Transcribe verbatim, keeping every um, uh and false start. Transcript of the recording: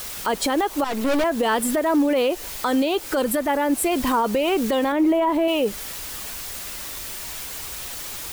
अचानक वाढलेल्या व्याजदरामुळे अनेक कर्जदारांचे धाबे दणाणले आहे.